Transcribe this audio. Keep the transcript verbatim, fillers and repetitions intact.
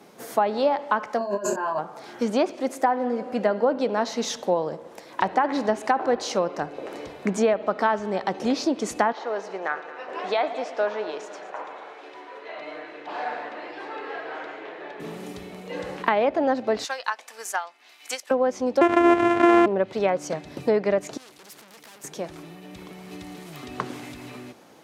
Фойе актового зала. Здесь представлены педагоги нашей школы, а также доска подсчета, где показаны отличники старшего звена. Я здесь тоже есть. А это наш большой актовый зал. Здесь проводятся не только мероприятия, но и городские и республиканские.